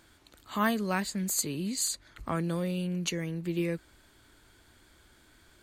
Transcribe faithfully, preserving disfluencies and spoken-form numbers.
High latencies are annoying during video